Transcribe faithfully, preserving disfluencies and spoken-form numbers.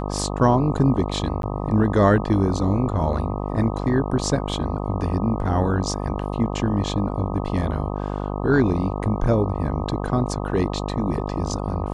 strong conviction in regard to his own calling, and clear perception of the hidden powers and future mission of the piano early compelled him to consecrate to it his